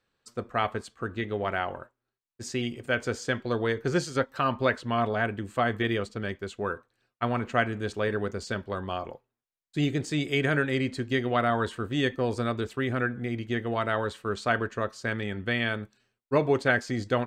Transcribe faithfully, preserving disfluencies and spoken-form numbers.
the profits per gigawatt hour to see if that's a simpler way, because this is a complex model. I had to do five videos to make this work. I want to try to do this later with a simpler model. So you can see eight hundred eighty-two gigawatt hours for vehicles, another three hundred eighty gigawatt hours for Cybertruck, Semi, and Van. Robotaxis don't